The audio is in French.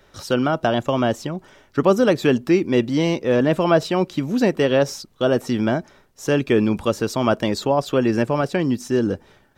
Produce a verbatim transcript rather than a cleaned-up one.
Seulement par information, je ne veux pas dire l'actualité, mais bien euh, l'information qui vous intéresse relativement, celle que nous processons matin et soir, soit les informations inutiles.